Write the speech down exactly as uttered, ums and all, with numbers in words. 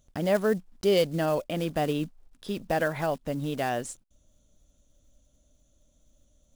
I never did know anybody keep better health than he does.